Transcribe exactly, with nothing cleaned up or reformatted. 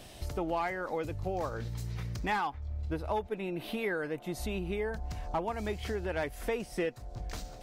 the wire or the cord. Now, this opening here that you see here, I want to make sure that I face it